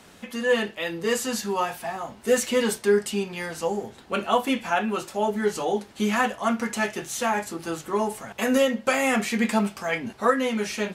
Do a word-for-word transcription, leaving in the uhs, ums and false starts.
Typed it in, and this is who I found. This kid is thirteen years old. When Elfie Patton was twelve years old, he had unprotected sex with his girlfriend. And then, bam, she becomes pregnant. Her name is Shin